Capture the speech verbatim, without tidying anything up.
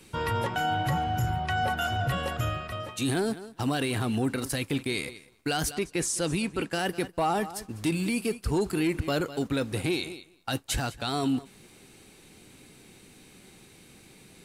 जी हाँ, हमारे यहाँ मोटरसाइकिल के प्लास्टिक के सभी प्रकार के पार्ट्स दिल्ली के थोक रेट पर उपलब्ध हैं। अच्छा काम